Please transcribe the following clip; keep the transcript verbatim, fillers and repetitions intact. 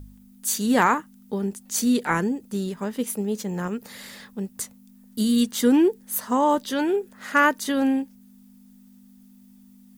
Chia und Ji-an, die häufigsten Mädchennamen. Und Ijun, Seo-jun, Ha-jun,